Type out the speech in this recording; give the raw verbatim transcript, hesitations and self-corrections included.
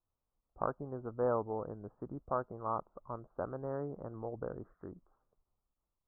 Parking is available in the city parking lots on Seminary and Mulberry Streets.